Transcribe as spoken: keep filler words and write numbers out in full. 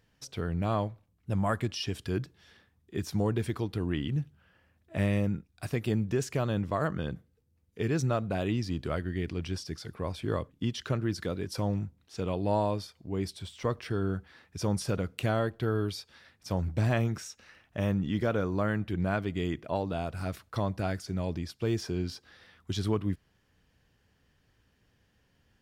Now, the market shifted. It's more difficult to read. And I think in this kind of environment, it is not that easy to aggregate logistics across Europe. Each country's got its own set of laws, ways to structure, its own set of characters, its own banks. And you got to learn to navigate all that, have contacts in all these places, which is what we've